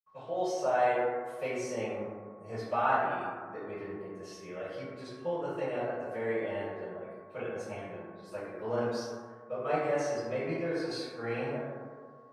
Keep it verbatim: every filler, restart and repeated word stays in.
the whole side facing his body that we didn't get to see. Like he just pulled the thing out at the very end and like put it in his hand and just like a glimpse. But my guess is maybe there's a screen